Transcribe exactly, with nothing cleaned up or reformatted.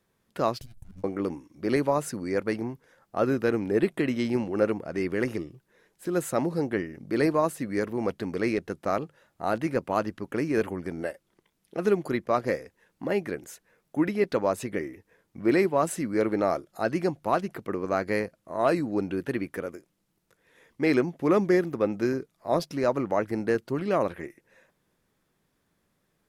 ஆசிரியர்களும் விலைவாசி உயர்வையும் அது தரும் நெருக்கடியையும் உணரும் அதே வேளையில் சில சமூகங்கள் விலைவாசி உயர்வு மற்றும் விலையேற்றத்தால் அதிக பாதிப்புகளை எதிர்கொள்கின்றன. அதிலும் குறிப்பாக மைக்ரன்ஸ் குடியேற்றவாசிகள் விலைவாசி உயர்வினால் அதிகம் பாதிக்கப்படுவதாக ஆய்வு ஒன்று தெரிவிக்கிறது. மேலும் புலம்பெயர்ந்து வந்து ஆஸ்திரேலியாவில் வாழ்கின்ற தொழிலாளர்கள்